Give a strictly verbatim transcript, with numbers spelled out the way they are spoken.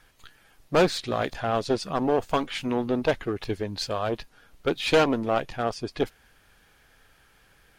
Most lighthouses are more functional than decorative inside, but Sherman lighthouses differ.